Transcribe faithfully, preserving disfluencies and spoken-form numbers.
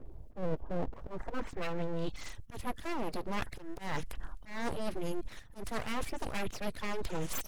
Unfortunately, but her color did not come back all evening until after the archery contest.